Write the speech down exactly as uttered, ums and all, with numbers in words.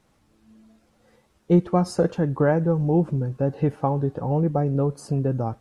It was such a gradual movement that he found it only by noticing the dot.